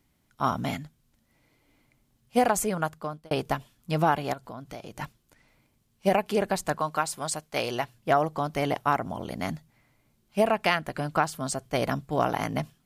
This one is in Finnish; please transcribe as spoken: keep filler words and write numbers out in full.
Aamen. Herra siunatkoon teitä ja varjelkoon teitä. Herra kirkastakoon kasvonsa teille ja olkoon teille armollinen. Herra kääntäköön kasvonsa teidän puoleenne